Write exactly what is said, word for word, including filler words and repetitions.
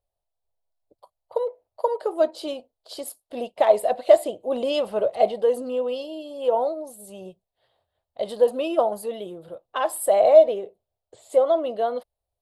Como como que eu vou te te explicar isso? É porque, assim, o livro é de dois mil e onze, é de dois mil e onze o livro. A série, se eu não me engano